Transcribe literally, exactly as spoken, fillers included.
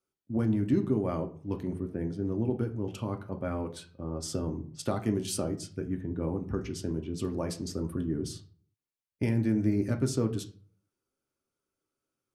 when you do go out looking for things, in a little bit we'll talk about uh, some stock image sites that you can go and purchase images or license them for use. And in the episode just